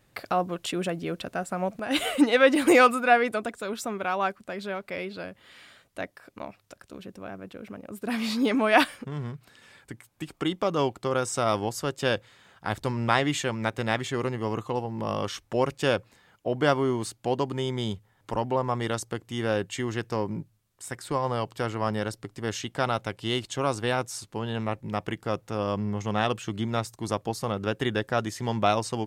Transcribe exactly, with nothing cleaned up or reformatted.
alebo či už aj dievčatá samotné nevedeli odzdraviť, no tak to už som brala, ako, takže okej, okay, že tak, no, tak to už je tvoja vec, že už ma neodzdravíš, nie moja. Mm-hmm. Tak tých prípadov, ktoré sa vo svete aj v tom najvyššom, na tej najvyššej úrovni vo vrcholovom športe objavujú s podobnými problémami, respektíve či už je to sexuálne obťažovanie, respektíve šikana, tak je ich čoraz viac. Spomeniem napríklad možno najlepšiu gymnastku za posledné dve tri dekády Simone Bilesovu,